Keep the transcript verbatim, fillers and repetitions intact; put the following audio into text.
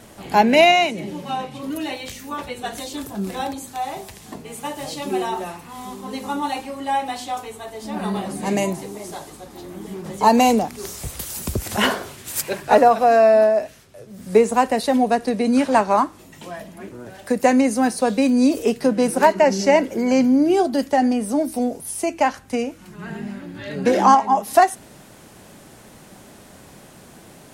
Amen. Pour, euh, pour nous, la Yeshua, Bezrat Hashem, Bam Israël, Bezrat Hashem, voilà. On est vraiment la Géoula et Mashiach, Bezrat Hashem. Alors voilà, Amen. C'est pour ça, Bezrat Hashem. Amen. Alors, euh, Bezrat Hashem, on va te bénir, Lara. Ouais, oui. Que ta maison elle soit bénie et que Bezrat Hashem, les murs de ta maison vont s'écarter en, en face.